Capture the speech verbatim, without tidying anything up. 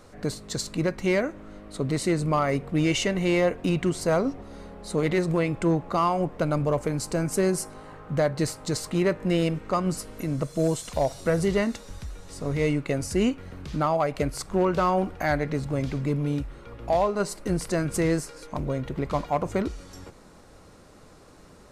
this just get it here. So this is my creation here, E two cell. So it is going to count the number of instances that this Jaskirat name comes in the post of president. So here you can see, now I can scroll down and it is going to give me all the instances. So I'm going to click on autofill.